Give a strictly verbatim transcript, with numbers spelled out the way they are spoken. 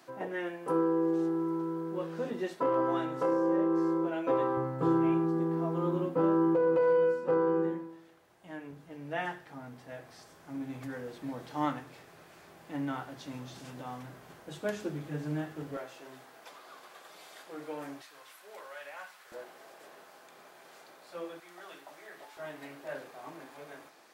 And then what could have just been a one six, but I'm going to change the color a little bit. And in that context, I'm going to hear it as more tonic and not a change to the dominant. Especially because in that progression, we're going to a four right after it. So it would be really weird to try and make that a dominant, wouldn't it?